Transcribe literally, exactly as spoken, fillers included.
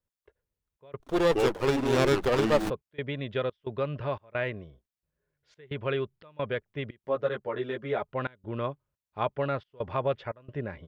କର୍ପୂର ଯେଭଳି ନିଆଁରେ ଜଳିବା ସତ୍ତ୍ୱେ ବି ନିଜର ସୁଗନ୍ଧ ହରାଏନି, ସେହିଭଳି ଉତ୍ତମ ବ୍ୟକ୍ତି ବିପଦରେ ପଡ଼ିଲେ ବି ଆପଣା ଗୁଣ ଆପଣା ସ୍ୱଭାବ ଛାଡ଼ନ୍ତି ନାହିଁ।